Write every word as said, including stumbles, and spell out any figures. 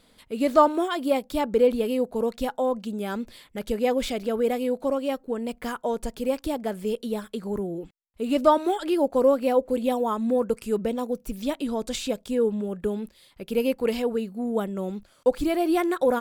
Gĩthomo gĩa kĩambĩrĩria gĩgũkorwo kĩa o nginya, nakĩo gĩa gũcaria wĩra gĩgũkorwo gĩa kuoneka o ta kĩrĩa kĩa ngathĩ ya igũrũ. Gĩthomo gĩgũkorwo gĩa ũkũria wa mũndũ kĩũmbe na gũtithia ihoto cia kĩũmũndũ, kĩrĩa gĩkũrehe ũiguano, ũkirĩrĩria na ũra